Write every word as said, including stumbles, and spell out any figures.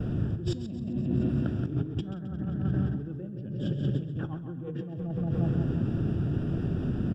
The same would return with a vengeance in congregational